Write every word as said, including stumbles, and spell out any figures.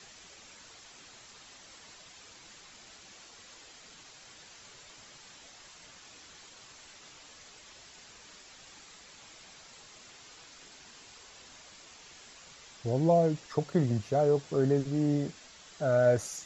Vallahi çok ilginç ya. Yok öyle bir e,